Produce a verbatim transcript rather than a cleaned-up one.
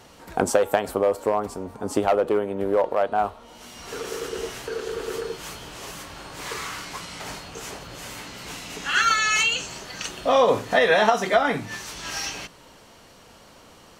and say thanks for those drawings and, and see how they're doing in New York right now. Hi! Oh, hey there, how's it going?